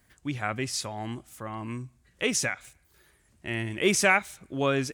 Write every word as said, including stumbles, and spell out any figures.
we have a psalm from Asaph. And Asaph was